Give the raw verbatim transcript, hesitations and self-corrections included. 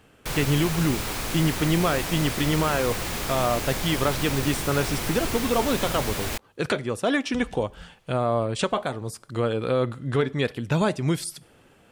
Я не люблю и не понимаю, и не принимаю а, такие враждебные действия на Российской Федерации, но буду работать, как работал. Это как делать? А очень легко. А, сейчас покажем, говорит, говорит Меркель. Давайте мы